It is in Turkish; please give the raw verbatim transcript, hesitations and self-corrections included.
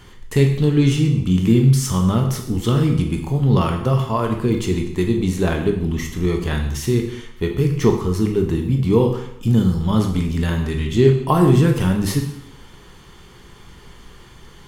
Teknoloji, bilim, sanat, uzay gibi konularda harika içerikleri bizlerle buluşturuyor kendisi ve pek çok hazırladığı video inanılmaz bilgilendirici. Ayrıca kendisi